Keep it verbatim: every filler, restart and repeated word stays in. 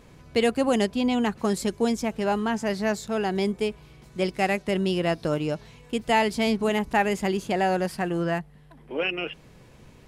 pero que bueno, tiene unas consecuencias que van más allá solamente del carácter migratorio. ¿Qué tal, James? Buenas tardes, Alicia Lado la saluda. Buenas